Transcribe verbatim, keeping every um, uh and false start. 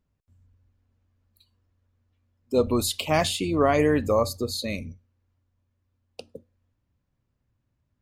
The Buzkashi rider does the same.